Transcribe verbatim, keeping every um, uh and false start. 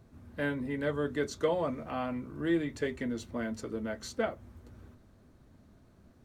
and he never gets going on really taking his plan to the next step.